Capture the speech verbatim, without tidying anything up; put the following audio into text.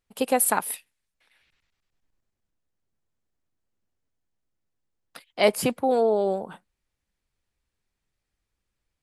O que que é S A F? É tipo.